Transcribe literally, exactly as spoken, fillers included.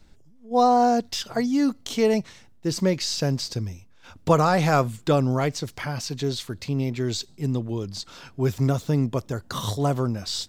What? Are you kidding? This makes sense to me. But I have done rites of passages for teenagers in the woods with nothing but their cleverness